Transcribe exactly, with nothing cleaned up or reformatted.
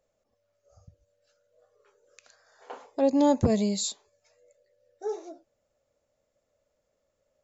родной париж